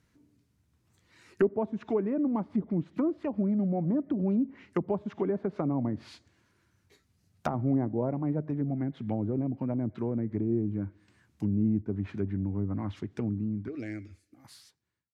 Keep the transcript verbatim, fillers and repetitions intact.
Eu posso escolher numa circunstância ruim, num momento ruim, eu posso escolher acessar, não, mas está ruim agora, mas já teve momentos bons. Eu lembro quando ela entrou na igreja, bonita, vestida de noiva, nossa, foi tão lindo, eu lembro, nossa.